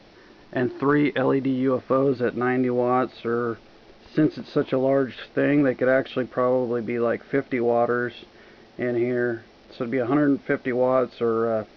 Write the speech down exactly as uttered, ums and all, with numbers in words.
and three L E D U F Os at ninety watts, or since it's such a large thing, they could actually probably be like fifty watters in here. So it'd be one hundred fifty watts or uh,